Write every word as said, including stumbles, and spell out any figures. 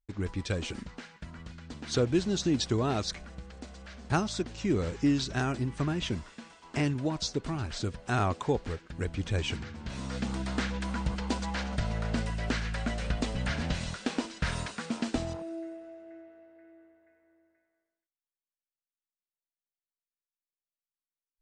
reputation. So business needs to ask, how secure is our information? And what's the price of our corporate reputation?